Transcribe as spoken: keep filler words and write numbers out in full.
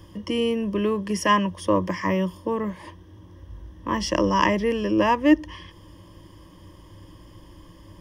دين بلوغي سان كسو بحي قروح ما شاء الله I really love it